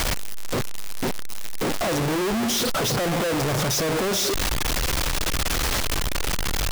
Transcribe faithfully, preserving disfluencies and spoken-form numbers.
Els volums estan plens de facetes